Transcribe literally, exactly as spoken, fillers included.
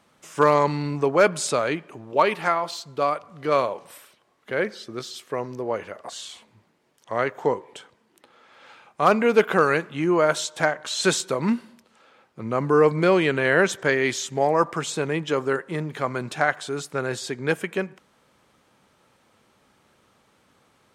from the website white house dot gov. Okay, so this is from the White House. I quote, "Under the current U S tax system, a number of millionaires pay a smaller percentage of their income in taxes than a significant